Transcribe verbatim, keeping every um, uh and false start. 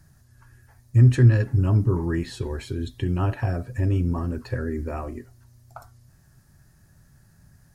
Internet number resources do not have any monetary value.